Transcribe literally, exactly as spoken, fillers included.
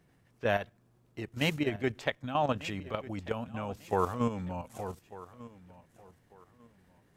that it may be a good technology, but we don't know for whom or for whom.